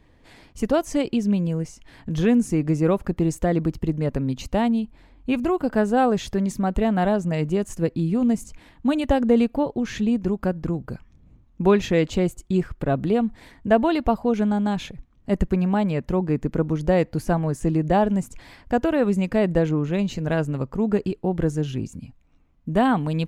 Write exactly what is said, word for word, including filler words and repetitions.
Ситуация изменилась. Джинсы и газировка перестали быть предметом мечтаний. И вдруг оказалось, что, несмотря на разное детство и юность, мы не так далеко ушли друг от друга. Большая часть их проблем до боли похожа на наши. Это понимание трогает и пробуждает ту самую солидарность, которая возникает даже у женщин разного круга и образа жизни. Да, мы не